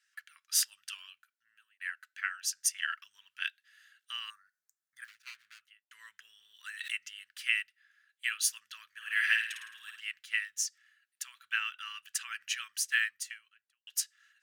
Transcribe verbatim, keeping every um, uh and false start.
Slumdog Millionaire comparisons here a little bit. Um, you know, we're talking about the adorable uh, Indian kid. You know, Slumdog Millionaire had adorable Indian kids. Talk about uh, the time jumps then to adult